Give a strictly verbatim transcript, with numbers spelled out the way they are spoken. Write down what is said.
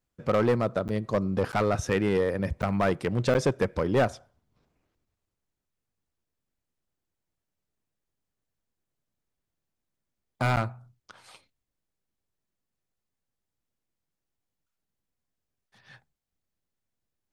problema también con dejar la serie en stand-by, que muchas veces te spoileás. Ah,